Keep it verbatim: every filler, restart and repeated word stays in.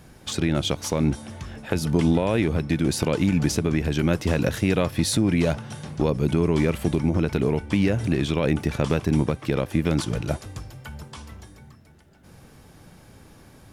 عشرين شخصا. حزب الله يهدد إسرائيل بسبب هجماتها الأخيرة في سوريا، وبادورو يرفض المهلة الأوروبية لإجراء انتخابات مبكرة في فنزويلا.